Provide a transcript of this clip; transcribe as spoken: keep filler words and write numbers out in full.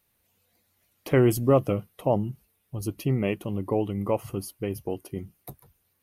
Terry's brother, Tom, was a teammate on the Golden Gophers baseball team.